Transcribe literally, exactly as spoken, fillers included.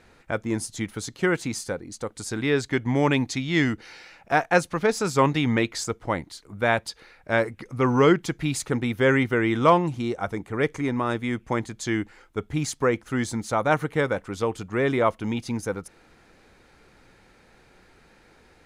at the Institute for Security Studies. Doctor Cilliers, good morning to you. Uh, as Professor Zondi makes the point that uh, the road to peace can be very, very long, he, I think correctly in my view, pointed to the peace breakthroughs in South Africa that resulted really after meetings that had